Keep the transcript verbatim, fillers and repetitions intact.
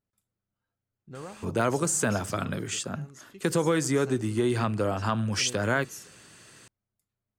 در واقع سه نفر نوشتن. کتابای زیاد دیگه‌ای هم دارن، هم مشترک